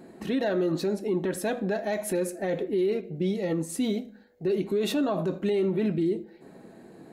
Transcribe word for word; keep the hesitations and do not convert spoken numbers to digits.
three dimensions intercept the axes at A, B and C, the equation of the plane will be